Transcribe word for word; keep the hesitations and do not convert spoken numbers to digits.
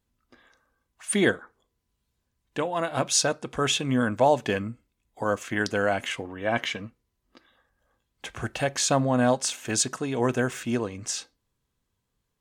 Fear. Don't want to upset the person you're involved in or fear their actual reaction. To protect someone else physically or their feelings.